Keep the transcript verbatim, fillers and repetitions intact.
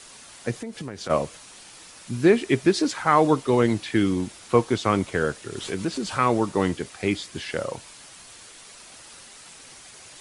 I think to myself, this if this is how we're going to focus on characters, if this is how we're going to pace the show,